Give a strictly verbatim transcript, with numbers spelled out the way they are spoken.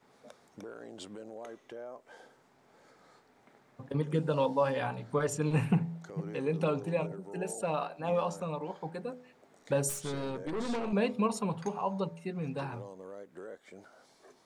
Bearings have been wiped out. جميل جدا والله، يعني كويس ان اللي انت قلت لي. انا كنت لسه ناوي اصلا اروح وكده، بس بيقولوا ميت مرسى مطروح افضل كتير من دهب.